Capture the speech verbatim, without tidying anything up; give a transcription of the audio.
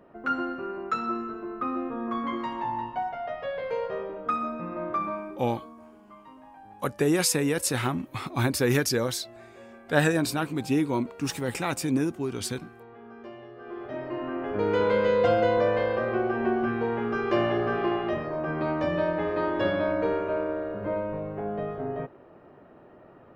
Og, og da jeg sagde ja til ham, og han sagde ja til os, der havde jeg en snak med Diego om, du skal være klar til at nedbryde dig selv.